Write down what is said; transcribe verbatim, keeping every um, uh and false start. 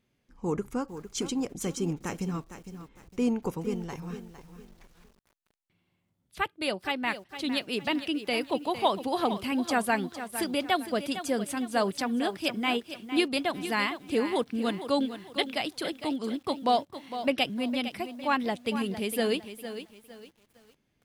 Hồ Đức Phước chịu trách nhiệm giải trình tại phiên họp. Tin của phóng viên Lại Hoa. Phát biểu khai mạc, chủ nhiệm Ủy ban Kinh tế của Quốc hội Vũ Hồng Thanh cho rằng sự biến động của thị trường xăng dầu trong nước hiện nay như biến động giá, thiếu hụt nguồn cung, đứt gãy chuỗi cung ứng cục bộ, bên cạnh nguyên nhân khách quan là tình hình thế giới.